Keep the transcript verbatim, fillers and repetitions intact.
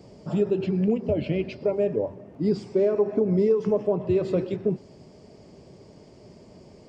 a vida de muita gente para melhor. E espero que o mesmo aconteça aqui com